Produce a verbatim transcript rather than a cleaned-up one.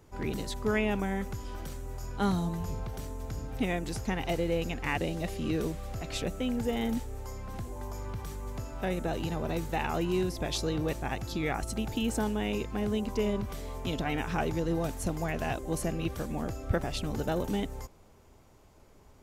green is grammar. Um, here I'm just kind of editing and adding a few extra things in. Talking about, you know, what I value, especially with that curiosity piece on my, my LinkedIn. You know, talking about how I really want somewhere that will send me for more professional development.